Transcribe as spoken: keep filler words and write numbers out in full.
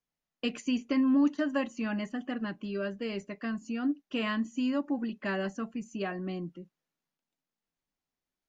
Existen muchas versiones alternativas de esta canción que han sido publicadas oficialmente.